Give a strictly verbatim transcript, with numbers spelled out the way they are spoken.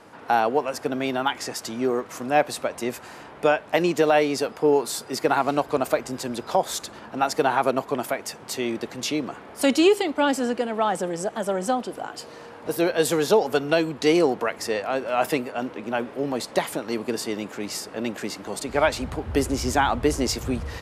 uh, what that's going to mean on access to Europe from their perspective. But any delays at ports is going to have a knock-on effect in terms of cost, and that's going to have a knock-on effect to the consumer. So do you think prices are going to rise as a result of that? As a, as a result of a no-deal Brexit, I, I think, and, you know, almost definitely we're going to see an increase, an increase in cost. It could actually put businesses out of business if we